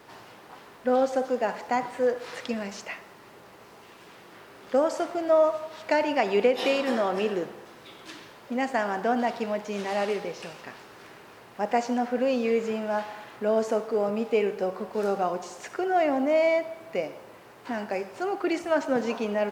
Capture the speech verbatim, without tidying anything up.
ろうそくがふたつつきました。ろうそくの光が揺れているのを見る、皆さんはどんな気持ちになられるでしょうか。私の古い友人は、ろうそくを見ていると心が落ち着くのよねって、なんかいつもクリスマスの時期になる